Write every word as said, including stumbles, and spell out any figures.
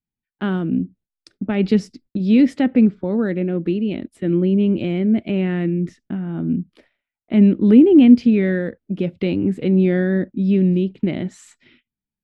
um, by just you stepping forward in obedience and leaning in and, um, and leaning into your giftings and your uniqueness